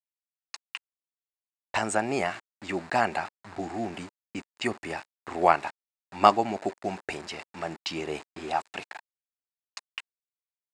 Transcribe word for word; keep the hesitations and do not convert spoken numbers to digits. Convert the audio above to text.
Tanzania, Uganda, Burundi, Ethiopia, Rwanda. Mago moko kuom pinje mantiere e Afrika.